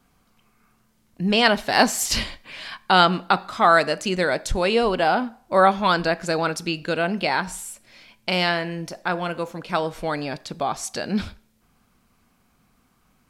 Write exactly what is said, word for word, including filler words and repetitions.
manifest um, a car that's either a Toyota or a Honda, because I want it to be good on gas, and I want to go from California to Boston.